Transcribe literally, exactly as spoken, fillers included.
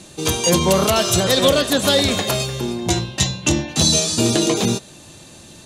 Emborracha. El borracho está ahí.